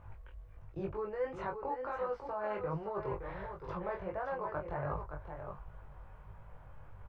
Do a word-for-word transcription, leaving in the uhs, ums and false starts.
이분은 작곡가로서의 면모도 정말 대단한 것 같아요.